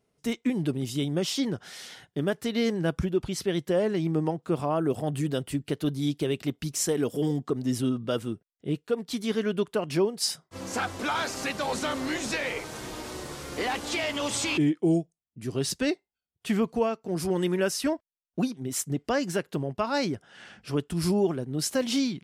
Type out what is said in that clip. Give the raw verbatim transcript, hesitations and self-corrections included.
une de mes vieilles machines. Mais ma télé n'a plus de prise Péritel et il me manquera le rendu d'un tube cathodique avec les pixels ronds comme des œufs baveux. Et comme qui dirait le docteur Jones, sa place c'est dans un musée. La tienne aussi. Et oh, du respect. Tu veux quoi, qu'on joue en émulation ? Oui, mais ce n'est pas exactement pareil. J'aurais toujours la nostalgie,